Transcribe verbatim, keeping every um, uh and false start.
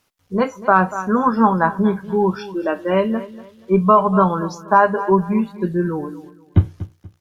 L'espace longeant la rive gauche de la Vesle et bordant le stade Auguste-Delaune.